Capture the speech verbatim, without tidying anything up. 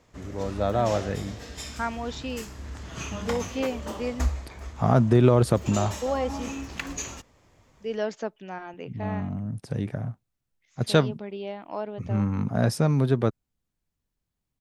बहुत ज़्यादा आवाज़ आएगी। खामोशी, धोखे, दिल। हाँ, दिल और सपना। वो ऐसी दिल और सपना देखा है। हम्म, सही कहा। अच्छा। सही है, बढ़िया है। और बताओ। हम्म, ऐसा मुझे